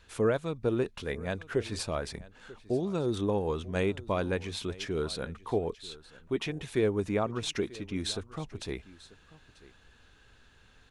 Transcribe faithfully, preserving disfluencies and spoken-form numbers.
forever belittling and criticizing all those laws made by legislatures and courts which interfere with the unrestricted use of property.